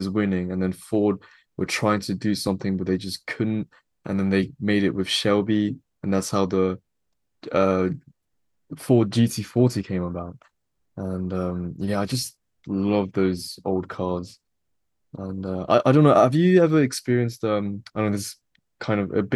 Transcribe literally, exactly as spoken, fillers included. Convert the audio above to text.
was winning, and then Ford were trying to do something, but they just couldn't. And then they made it with Shelby, and that's how the uh Ford G T forty came about. And um, yeah, I just love those old cars. And uh, I I don't know, have you ever experienced um I don't know this kind of a